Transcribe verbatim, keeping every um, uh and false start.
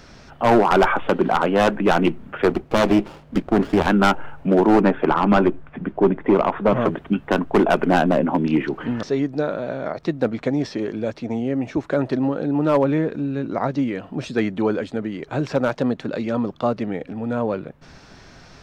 أو على حسب الأعياد، يعني فبالتالي بيكون في عنا مرونة في العمل بيكون كتير أفضل، آه. فبتمكن كل أبنائنا إنهم يجوا. سيدنا اعتدنا بالكنيسة اللاتينية بنشوف كانت المناولة العادية مش زي الدول الأجنبية، هل سنعتمد في الأيام القادمة المناولة